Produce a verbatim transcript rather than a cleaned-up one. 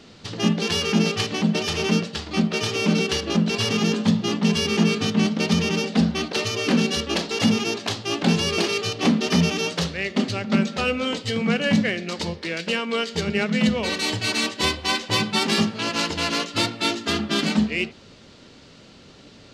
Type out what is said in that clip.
Me gusta cantar mucho un merengue, no copia ni a muerto ni a vivo. Y